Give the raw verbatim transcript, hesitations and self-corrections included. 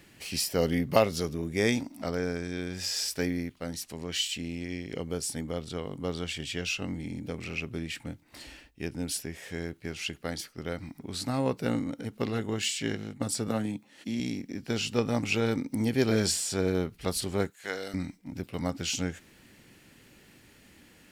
historii bardzo długiej, ale z tej państwowości obecnej bardzo, bardzo się cieszę i dobrze, że byliśmy jednym z tych pierwszych państw, które uznało tę niepodległość w Macedonii. I też dodam, że niewiele jest placówek dyplomatycznych